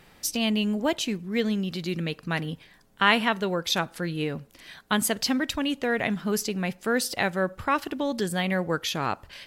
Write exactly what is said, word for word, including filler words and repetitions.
Understanding what you really need to do to make money, I have the workshop for you. On September twenty-third, I'm hosting my first ever Profitable Designer Workshop.